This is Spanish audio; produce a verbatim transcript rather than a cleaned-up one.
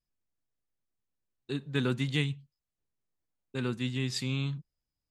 De, de los D J, de los D J, sí.